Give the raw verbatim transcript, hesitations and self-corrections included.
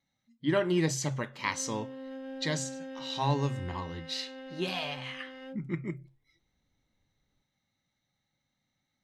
You don't need a separate castle, just a hall of knowledge. Yeah!